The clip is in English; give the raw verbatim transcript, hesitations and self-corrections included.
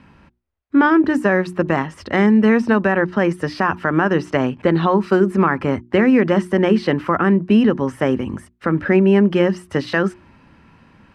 Mom deserves the best, and there's no better place to shop for Mother's Day than Whole Foods Market. They're your destination for unbeatable savings, from premium gifts to shows.